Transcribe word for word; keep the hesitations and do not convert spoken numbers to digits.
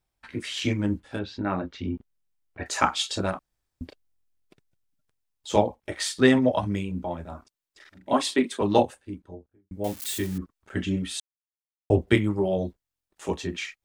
of human personality attached to that. So I'll explain what I mean by that. I speak to a lot of people who want to produce or B-roll footage